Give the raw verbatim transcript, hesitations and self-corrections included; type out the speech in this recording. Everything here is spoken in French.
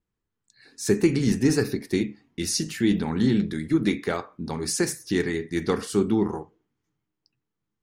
Cette église désaffectée est située dans l'île de Giudecca dans le sestiere di Dorsoduro.